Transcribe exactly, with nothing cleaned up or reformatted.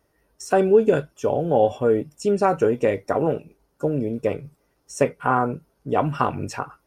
細妹約左我去尖沙咀嘅九龍公園徑食晏飲下午茶